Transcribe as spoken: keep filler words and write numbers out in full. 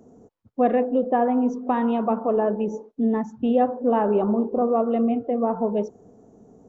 Fue reclutada en Hispania bajo la dinastía Flavia, muy probablemente bajo Vespasiano.